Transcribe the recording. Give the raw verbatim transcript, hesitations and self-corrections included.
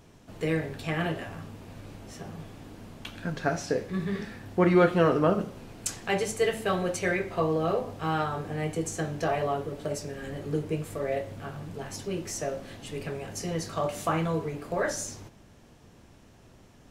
there in Canada. So fantastic. Mm-hmm. What are you working on at the moment? I just did a film with Terry Polo, um, and I did some dialogue replacement on it, looping for it um, last week, so it should be coming out soon. It's called Final Recourse.